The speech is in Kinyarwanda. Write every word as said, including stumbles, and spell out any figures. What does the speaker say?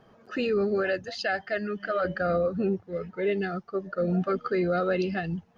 Kwibohora dushaka ni uko abagabo, abahungu, abagore n'abakobwa bumva ko iwabo ari hano.